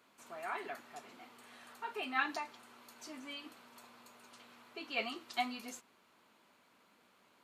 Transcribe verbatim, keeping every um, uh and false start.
That's the way I learned cutting it. Okay, now I'm back to the beginning, and you just